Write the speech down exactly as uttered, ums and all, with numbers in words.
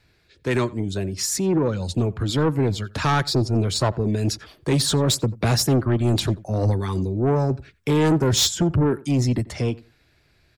They don't use any seed oils, no preservatives or toxins in their supplements. They source the best ingredients from all around the world, and they're super easy to take.